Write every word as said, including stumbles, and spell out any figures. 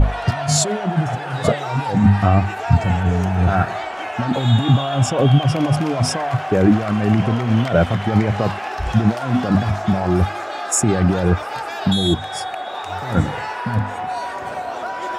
Ja. Nej. Men och det är bara en så, sådana små saker gör mig lite lugnare. För att jag vet att det var inte en ett noll seger mot